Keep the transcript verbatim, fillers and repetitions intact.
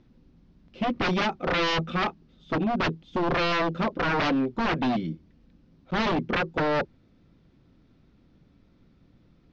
ทิฏยราคะสมเด็จสุรางคประวันก็ดีให้ประกอบ